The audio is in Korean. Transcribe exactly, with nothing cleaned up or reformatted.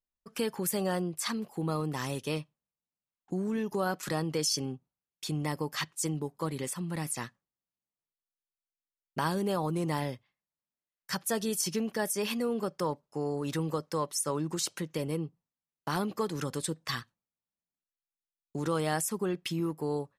그렇게 고생한 참 고마운 나에게 우울과 불안 대신 빛나고 값진 목걸이를 선물하자. 마흔의 어느 날 갑자기 지금까지 해놓은 것도 없고 이룬 것도 없어 울고 싶을 때는 마음껏 울어도 좋다. 울어야 속을 비우고